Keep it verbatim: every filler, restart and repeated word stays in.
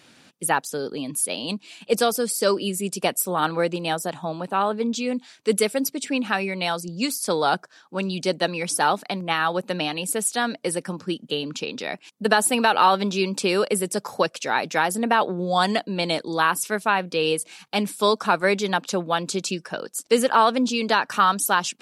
is absolutely insane. It's also so easy to get salon-worthy nails at home with Olive and June. The difference between how your nails used to look when you did them yourself and now with the Mani system is a complete game changer. The best thing about Olive and June too is it's a quick dry. Dries in about one minute, lasts for five days, and full coverage in up to one to two coats. Visit olive and june dot com slash